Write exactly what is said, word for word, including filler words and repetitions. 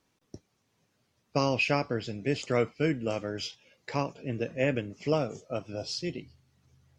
Fall shoppers and bistro food lovers caught in the ebb and flow of the city.